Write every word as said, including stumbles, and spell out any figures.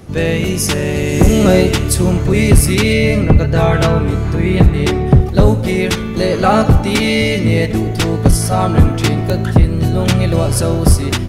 Bây giờ ngày chum pui riêng nâng cả đar đâu mi tui anh em lâu kia lệ lạc tí nhẹ đủ thu cả sam nâng trên các thiên lung nghe loa dâu xì